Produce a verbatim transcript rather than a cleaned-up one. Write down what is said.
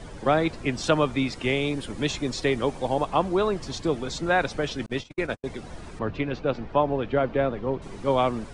right, in some of these games with Michigan State and Oklahoma. I'm willing to still listen to that, especially Michigan. I think if Martinez doesn't fumble, they drive down, they go, they go out and